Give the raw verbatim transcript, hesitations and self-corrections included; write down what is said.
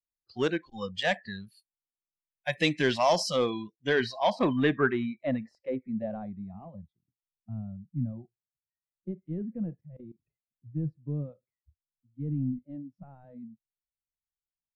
political objective, I think there's also there's also liberty in escaping that ideology. Uh, you know, it is going to take this book getting inside